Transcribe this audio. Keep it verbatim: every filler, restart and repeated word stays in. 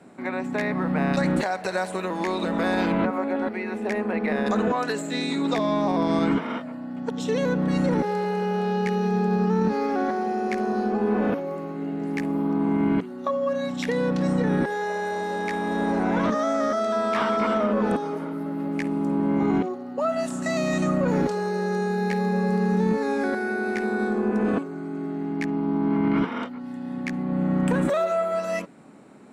Gonna stay, man. Like tap that ass with a ruler, man. Never gonna be the same again. I don't wanna see you, Lord. A champion. I want a champion. Wanna see you win. Cause I